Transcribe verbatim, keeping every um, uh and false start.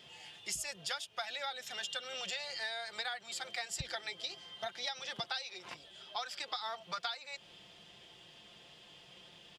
इससे जस्ट पहले वाले सेमेस्टर में मुझे ए, मेरा एडमिशन कैंसिल करने की प्रक्रिया मुझे बताई गई थी और इसके बताई गई